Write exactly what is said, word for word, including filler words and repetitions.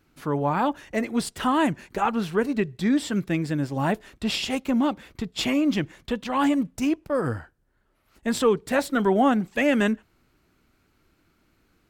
for a while, and it was time. God was ready to do some things in his life to shake him up, to change him, to draw him deeper. And so test number one, famine,